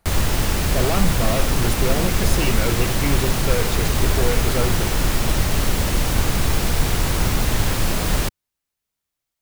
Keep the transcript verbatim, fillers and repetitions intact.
The Landmark was the only casino that Hughes had purchased before it was opened.